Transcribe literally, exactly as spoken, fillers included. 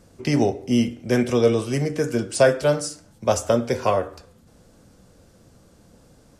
y, dentro de los límites del Psytrance, bastante hard.